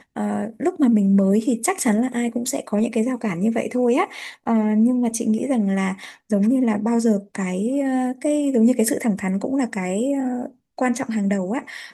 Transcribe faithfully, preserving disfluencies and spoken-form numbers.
À, lúc mà mình mới thì chắc chắn là ai cũng sẽ có những cái rào cản như vậy thôi á. À, nhưng mà chị nghĩ rằng là giống như là bao giờ cái ờ, cái giống như cái sự thẳng thắn cũng là cái ờ, quan trọng hàng đầu á.